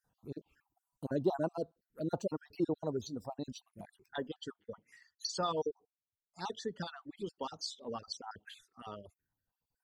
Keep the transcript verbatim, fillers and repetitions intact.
It, and again, I'm not, I'm not trying to make either one of us into financial advisors. I get your point. So actually kind of, we just bought a lot of stocks uh,